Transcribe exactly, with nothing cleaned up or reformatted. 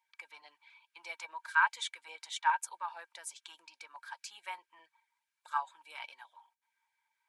gewinnen, in der demokratisch gewählte Staatsoberhäupter sich gegen die Demokratie wenden, brauchen wir Erinnerung.